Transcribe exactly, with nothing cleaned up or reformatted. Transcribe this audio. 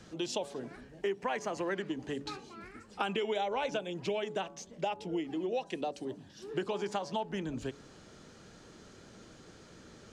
the suffering, a price has already been paid. And they will arise and enjoy that, that way. They will walk in that way because it has not been in vain.